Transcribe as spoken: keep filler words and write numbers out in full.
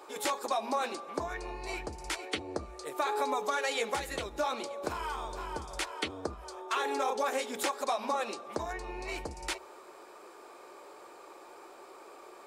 You talk about money. Money. If I come around, I ain't rising no dummy. I do not want to hear you talk about money. Money.